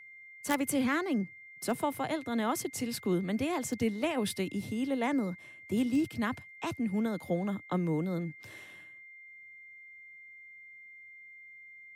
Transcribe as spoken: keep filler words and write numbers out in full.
Tager vi til Herning, så får forældrene også et tilskud, men det er altså det laveste i hele landet. Det er lige knap atten hundrede kroner om måneden.